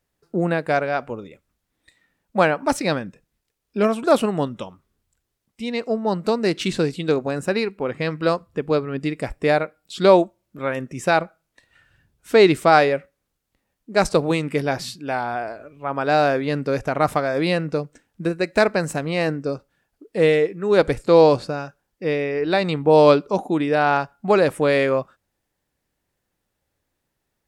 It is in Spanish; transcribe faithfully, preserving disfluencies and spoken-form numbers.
una carga por día. Bueno, básicamente, los resultados son un montón. Tiene un montón de hechizos distintos que pueden salir. Por ejemplo, te puede permitir castear Slow, ralentizar, Fairy Fire, Gust of Wind, que es la, la ramalada de viento, esta ráfaga de viento, detectar pensamientos, eh, nube apestosa, eh, Lightning Bolt, oscuridad, bola de fuego.